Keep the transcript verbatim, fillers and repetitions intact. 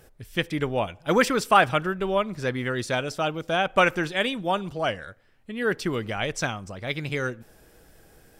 fifty to one. I wish it was five hundred to one because I'd be very satisfied with that. But if there's any one player, and you're a Tua guy, it sounds like. I can hear it